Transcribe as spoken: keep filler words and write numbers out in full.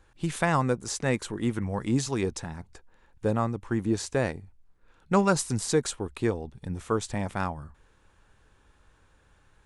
He found that the snakes were even more easily attacked than on the previous day. No less than six were killed in the first half hour.